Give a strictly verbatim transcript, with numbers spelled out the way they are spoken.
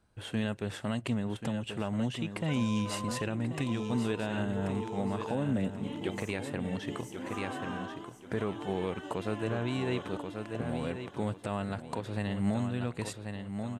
Yo soy una persona que me gusta mucho la música y sinceramente yo cuando era un poco más joven me- yo quería ser músico, yo quería ser músico. Pero por cosas de la vida y por cosas de la como ver cómo estaban las cosas en el mundo y lo que sea,